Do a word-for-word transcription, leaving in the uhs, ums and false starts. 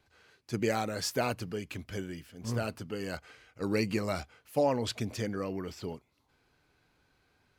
to be able to start to be competitive and start mm. to be a, a regular finals contender, I would have thought.